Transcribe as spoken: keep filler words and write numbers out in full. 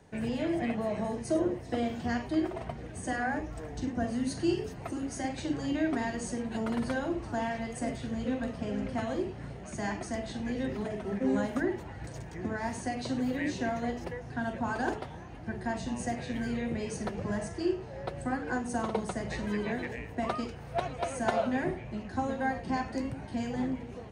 Liam and Will Holtzel, band captain. Sarah Tupazuski, flute section leader. Madison Galuzzo, clarinet section leader. Michaela Kelly, sax section leader. Blake Leibert, brass section leader. Charlotte Kanapada, percussion section leader. Mason Pileski, front ensemble section leader. Beckett Seidner, and color guard captain. Kaylin